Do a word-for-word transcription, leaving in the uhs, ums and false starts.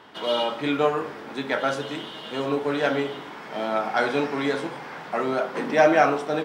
ফিল্ডৰ যি কেপাচিটি সেই অনুসৰি আমি আয়োজন কৰি আছোঁ আৰু এতিয়া আমি আনুষ্ঠানিক